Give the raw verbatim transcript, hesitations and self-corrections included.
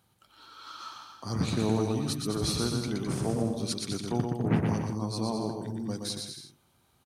Archaeologists recently found the skeleton of a dinosaur in Mexico.